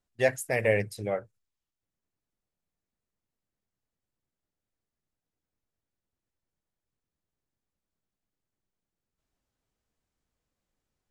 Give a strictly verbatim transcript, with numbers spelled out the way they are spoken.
Jack স্নাইডারের ছিল আর কি।